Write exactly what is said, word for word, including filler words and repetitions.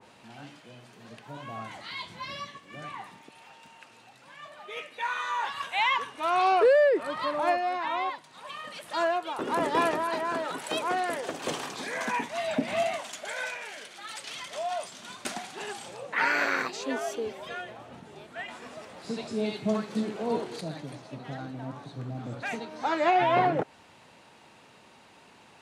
ninth in the combine. Ah, she's safe. sixty-eight point two oh seconds, the time, and up to number six.